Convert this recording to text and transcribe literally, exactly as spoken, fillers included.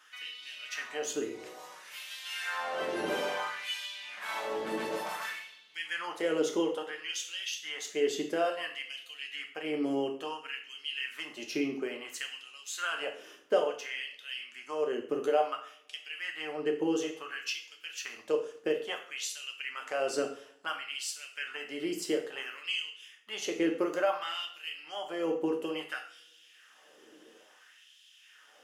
nella Champions League. Benvenuti all'ascolto del News Flash di S B S Italian di mercoledì primo ottobre duemilaventicinque. Iniziamo dall'Australia. Da oggi entra in vigore il programma che prevede un deposito del cinque per cento per chi acquista la prima casa. La ministra per l'edilizia Claire O'Neill dice che il programma apre nuove opportunità.